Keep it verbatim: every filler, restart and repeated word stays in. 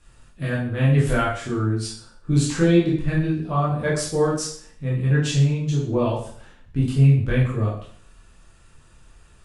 and manufacturers whose trade depended on exports and interchange of wealth became bankrupt.